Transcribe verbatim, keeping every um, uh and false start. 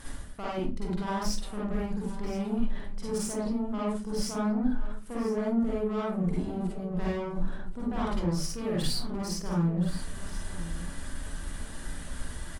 Fight did last from break of day till setting of the sun, for when they rung the evening bell, the battle scarce was done.